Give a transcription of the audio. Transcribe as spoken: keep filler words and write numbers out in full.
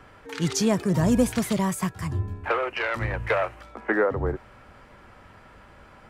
一躍大ベストセラー作家に。Hello, Jeremy. I've got to figure out a way to